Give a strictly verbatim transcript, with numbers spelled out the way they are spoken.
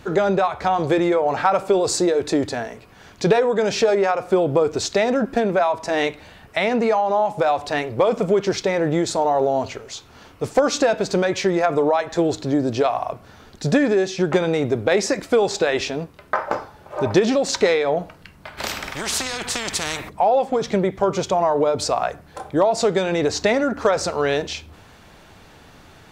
gun dot com video on how to fill a C O two tank. Today we're going to show you how to fill both the standard pin valve tank and the on-off valve tank, both of which are standard use on our launchers. The first step is to make sure you have the right tools to do the job. To do this, you're going to need the basic fill station, the digital scale, your C O two tank, all of which can be purchased on our website. You're also going to need a standard crescent wrench,